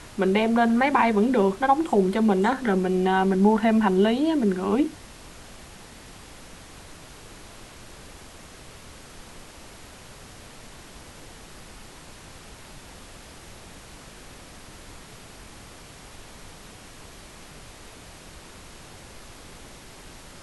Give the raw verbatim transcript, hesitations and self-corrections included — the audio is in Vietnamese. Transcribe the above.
mình đem lên máy bay vẫn được, nó đóng thùng cho mình á, rồi mình mình mua thêm hành lý á, mình gửi.